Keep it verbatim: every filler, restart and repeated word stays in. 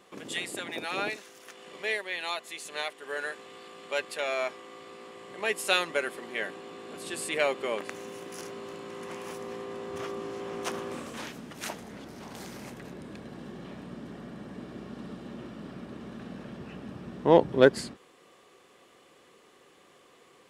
of a J seventy-nine. We may or may not see some afterburner, but uh, it might sound better from here. Let's just see how it goes. Oh, let's